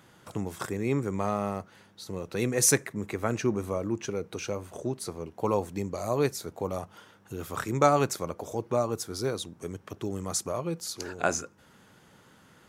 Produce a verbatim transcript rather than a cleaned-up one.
אנחנו מבחינים ומה, זאת אומרת, האם עסק, מכיוון שהוא בבעלות של התושב חוץ, אבל כל העובדים בארץ וכל הרווחים בארץ והלקוחות בארץ וזה, אז הוא באמת פטור ממס בארץ? אז